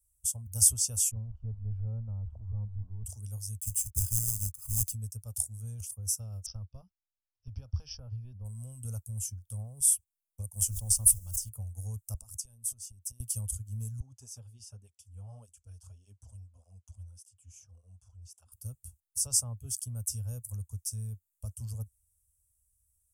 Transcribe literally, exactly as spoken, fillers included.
ensemble d'associations qui aident les jeunes à trouver un boulot, trouver leurs études supérieures. Donc moi qui ne m'étais pas trouvé, je trouvais ça sympa. Et puis après, je suis arrivé dans le monde de la consultance. La consultance informatique, en gros, tu appartiens à une société qui, entre guillemets, loue tes services à des clients et tu peux aller travailler pour une banque, pour une institution, pour une start-up. Ça, c'est un peu ce qui m'attirait pour le côté pas toujours être